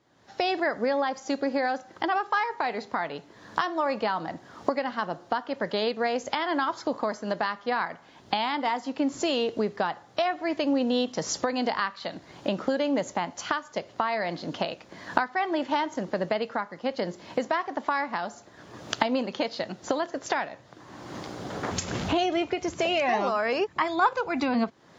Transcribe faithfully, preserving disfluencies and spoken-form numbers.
Favorite real-life superheroes and have a firefighters party. I'm Lori Gelman. We're going to have a bucket brigade race and an obstacle course in the backyard. And as you can see, we've got everything we need to spring into action, including this fantastic fire engine cake. Our friend Leif Hansen for the Betty Crocker Kitchens is back at the firehouse, I mean the kitchen. So let's get started. Hey, Leif, good to see you. Hi, Lori. I love that we're doing a